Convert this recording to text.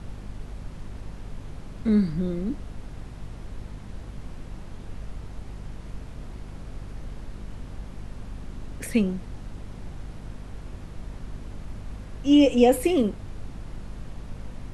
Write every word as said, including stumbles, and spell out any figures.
Uhum. Sim. E e assim